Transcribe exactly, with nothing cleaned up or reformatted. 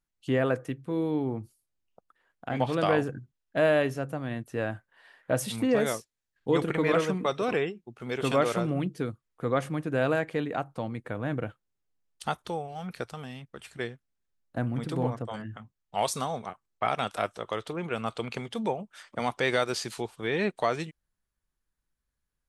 Que ela é tipo. Ah, não vou lembrar. Imortal. exa- É, exatamente, é. Eu assisti Muito legal. esse. E o Outro que eu primeiro eu gosto, lembro que eu adorei. O primeiro eu que eu tinha gosto adorado. muito, que eu gosto muito dela é aquele Atômica, lembra? Atômica também, pode crer. É muito Muito bom bom, também. Atômica. Nossa, não, ah, para, tá, agora eu tô lembrando. Atômica é muito bom. É uma pegada, se for ver, quase